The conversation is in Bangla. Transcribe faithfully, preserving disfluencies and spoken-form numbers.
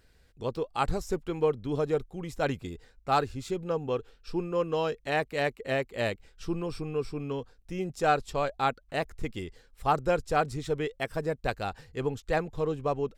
গত আঠাশ সেপ্টেম্বর দুহাজার কুড়ি তারিখে তার হিসেব নম্বর শূন্য নয় এক এক এক এক শূন্য শূন্য শূন্য তিন চার ছয় আট এক থেকে ফার্দার চার্জ হিসেবে এক হাজার টাকা এবং স্ট্যাম্প খরচ বাবদ